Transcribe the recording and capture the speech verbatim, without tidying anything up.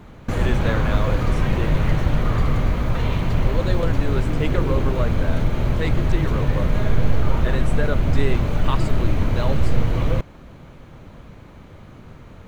It is there now. It's ridiculous. But what they want to do is take a rover like that, take it to Europa, and instead of dig, possibly melt